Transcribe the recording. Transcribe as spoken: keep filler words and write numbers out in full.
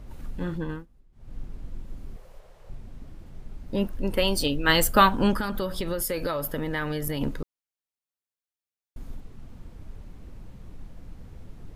Uhum. En- Entendi. Mas qual um cantor que você gosta? Me dá um exemplo.